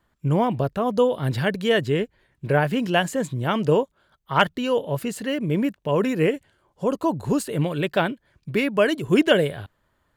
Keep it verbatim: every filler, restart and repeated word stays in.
ᱱᱚᱶᱟ ᱵᱟᱛᱟᱣ ᱫᱚ ᱟᱡᱷᱟᱴ ᱜᱮᱭᱟ ᱡᱮ ᱰᱨᱟᱭᱵᱷᱤᱝ ᱞᱟᱭᱥᱮᱱᱥ ᱧᱟᱢ ᱫᱚ ᱟᱨ ᱴᱤ ᱳ ᱚᱯᱷᱤᱥ ᱨᱮ ᱢᱤᱢᱤᱫ ᱯᱟᱹᱣᱲᱤ ᱨᱮ ᱦᱚᱲ ᱠᱚ ᱜᱷᱩᱥ ᱮᱢᱚᱜ ᱞᱮᱠᱟᱱ ᱵᱮᱼᱵᱟᱹᱲᱤᱡ ᱦᱩᱭ ᱫᱟᱲᱮᱭᱟᱜᱼᱟ ᱾